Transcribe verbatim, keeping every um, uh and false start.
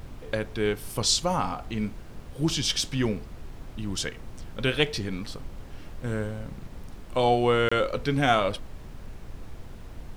at øh, forsvare en russisk spion i U S A. Og det er rigtige hændelser. Øh, og, øh, og den her